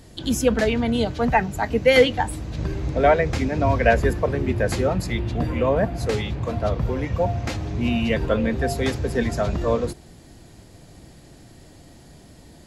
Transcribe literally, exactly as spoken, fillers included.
Y siempre bienvenido. Cuéntanos, ¿a qué te dedicas? Hola Valentina, no, gracias por la invitación. Sí, Book Lover, soy contador público y actualmente estoy especializado en todos los